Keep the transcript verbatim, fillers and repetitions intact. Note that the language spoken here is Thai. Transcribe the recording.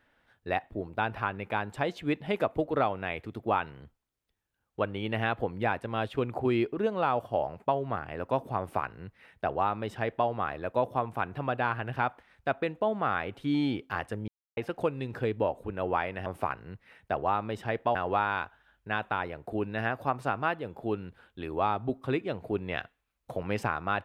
และภูมิต้านทานในการใช้ชีวิตให้กับพวกเราในทุกๆวันวันนี้นะฮะผมอยากจะมาชวนคุยเรื่องราวของเป้าหมายแล้วก็ความฝันแต่ว่าไม่ใช่เป้าหมายแล้วก็ความฝันธรรมดานะครับแต่เป็นเป้าหมายที่อาจจะมีใครสักคนหนึ่งเคยบอกคุณเอาไว้นะครับฝันแต่ว่าไม่ใช่เป้าหมายว่าหน้าตาอย่างคุณนะฮะความสามารถอย่างคุณหรือว่าบุคลิกอย่างคุณเนี่ยคงไม่สามารถ